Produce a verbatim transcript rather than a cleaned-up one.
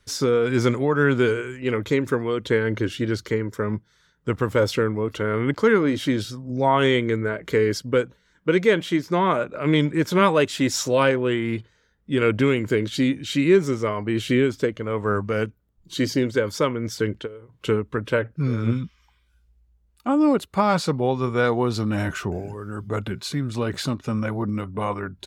This uh, is an order that, you know, came from Wotan because she just came from the professor in Wotan. And clearly she's lying in that case. But, but again, she's not. I mean, it's not like she's slyly, you know, doing things. She she is a zombie. She is taken over, but she seems to have some instinct to, to protect. Mm-hmm. Although it's possible that that was an actual order, but it seems like something they wouldn't have bothered